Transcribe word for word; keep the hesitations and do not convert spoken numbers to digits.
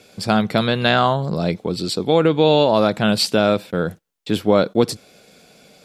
time coming now? Like, was this avoidable? All that kind of stuff, or just what? What's